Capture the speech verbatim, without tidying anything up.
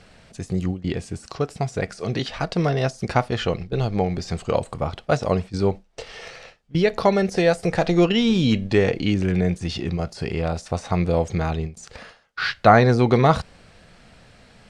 Es ist Juli, es ist kurz nach sechs und ich hatte meinen ersten Kaffee schon. Bin heute Morgen ein bisschen früh aufgewacht, weiß auch nicht wieso. Wir kommen zur ersten Kategorie. Der Esel nennt sich immer zuerst. Was haben wir auf Merlins Steine so gemacht?